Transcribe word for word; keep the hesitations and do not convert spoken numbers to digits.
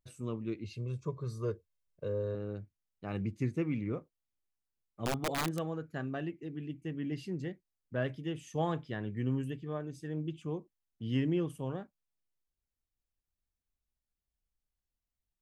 sunabiliyor. İşimizi çok hızlı e, yani bitirtebiliyor. Ama bu aynı zamanda tembellikle birlikte birleşince belki de şu anki yani günümüzdeki mühendislerin birçoğu yirmi yıl sonra